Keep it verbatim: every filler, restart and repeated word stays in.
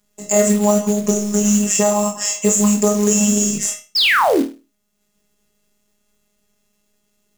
Everyone who believes, y'all, if we believe.